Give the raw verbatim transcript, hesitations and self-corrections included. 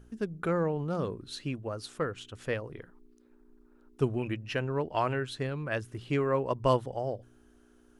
The girl knows he was first a failure. The wounded general honors him as the hero above all.